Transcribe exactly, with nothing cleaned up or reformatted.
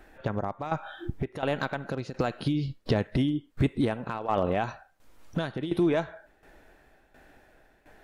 jam berapa, feed kalian akan ke reset lagi jadi feed yang awal ya. Nah, jadi itu ya.